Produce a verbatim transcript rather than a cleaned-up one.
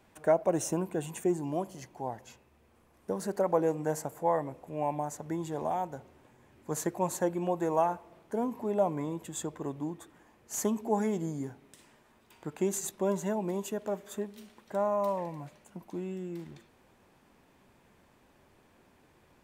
Ficar parecendo que a gente fez um monte de corte. Então você trabalhando dessa forma, com a massa bem gelada, você consegue modelar tranquilamente o seu produto sem correria. Porque esses pães realmente é para você calma, tranquilo.